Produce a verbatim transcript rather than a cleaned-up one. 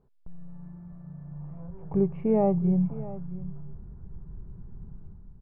включи один